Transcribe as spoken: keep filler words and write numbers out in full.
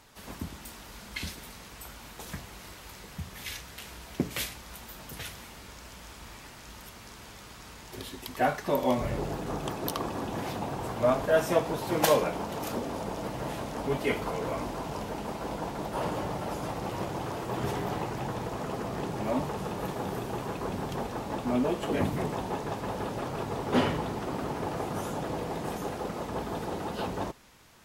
Tak to ono je. No a teraz si ho pustil dole. Utiekol vám. No. No dočkaj.